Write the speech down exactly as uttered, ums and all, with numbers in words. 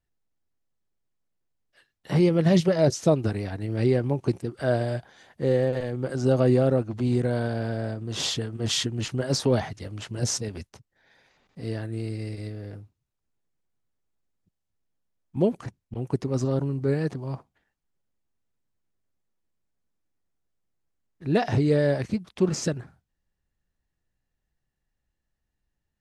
هي ملهاش بقى ستاندر يعني، ما هي ممكن تبقى آه، صغيرة كبيرة، مش مش مش مقاس واحد يعني، مش مقاس ثابت يعني. ممكن ممكن تبقى صغيرة من بني آدم اه. لا هي أكيد طول السنة.